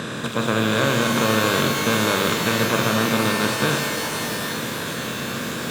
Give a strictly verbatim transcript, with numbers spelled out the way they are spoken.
responsabilidades dentro de, de, del departamento en donde estés.